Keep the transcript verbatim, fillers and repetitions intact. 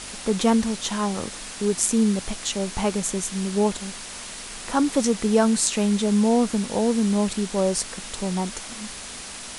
The gentle child, who had seen the picture of Pegasus in the water, comforted the young stranger more than all the naughty boys could torment him.